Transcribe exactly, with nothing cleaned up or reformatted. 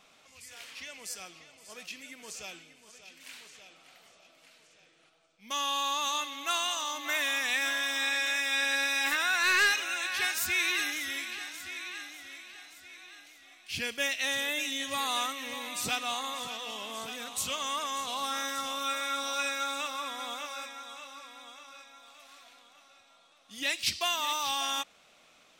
کیه مسلمون؟ ما به کی میگیم مسلمون؟ ما نام هر کسی که به ایوان سرای تو یک بار